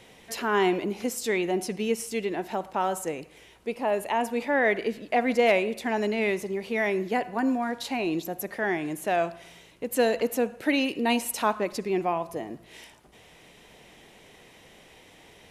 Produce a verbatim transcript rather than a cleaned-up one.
time in history than to be a student of health policy. Because as we heard, if every day you turn on the news and you're hearing yet one more change that's occurring. And so it's a, it's a pretty nice topic to be involved in.